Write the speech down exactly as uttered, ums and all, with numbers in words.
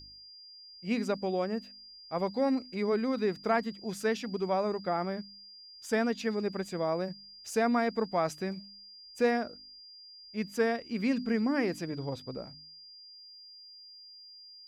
їх заполонять, Авакум і його люди втратять усе, що будували руками, все, над чим вони працювали, все має пропасти. Це, і, це, і він приймає це від Господа.